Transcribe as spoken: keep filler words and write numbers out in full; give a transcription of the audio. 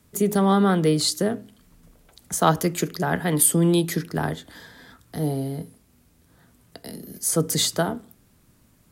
tamamen değişti. Sahte Kürtler, hani Sunni Kürtler e, e, satışta.